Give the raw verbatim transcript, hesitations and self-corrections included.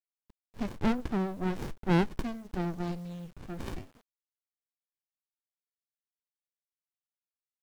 His uncle was Martin de Remy Poussin.